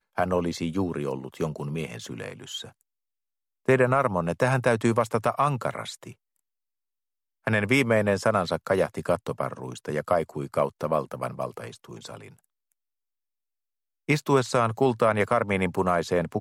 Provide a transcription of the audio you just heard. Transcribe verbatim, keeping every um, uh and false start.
Hän olisi juuri ollut jonkun miehen syleilyssä. Teidän armonne, tähän täytyy vastata ankarasti. Hänen viimeinen sanansa kajahti kattoparruista ja kaikui kautta valtavan valtaistuinsalin. Istuessaan kultaan ja karmiininpunaiseen